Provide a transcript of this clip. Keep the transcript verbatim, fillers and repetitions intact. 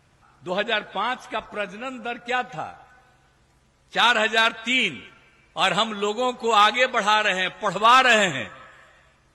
दो हज़ार पाँच का प्रजनन दर क्या था? चार हज़ार तीन। और हम लोगों को आगे बढ़ा रहे हैं, पढ़वा रहे हैं।